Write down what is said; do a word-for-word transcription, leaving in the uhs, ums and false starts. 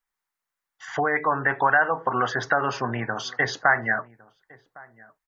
Fue condecorado por los Estados Unidos, España.